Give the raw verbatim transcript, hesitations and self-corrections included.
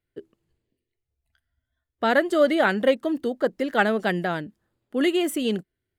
பரஞ்சோதி அன்றைக்கும் தூக்கத்தில் கனவு கண்டான். புலிகேசியின்